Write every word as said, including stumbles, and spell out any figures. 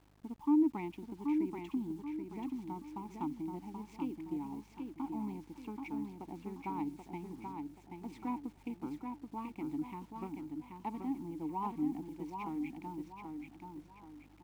But upon the branches of the tree between, Redstone saw something that had escaped the eyes, not only of the searchers, but of their guides, a scrap of paper, blackened and half burnt, evidently the wadding of a discharged gun.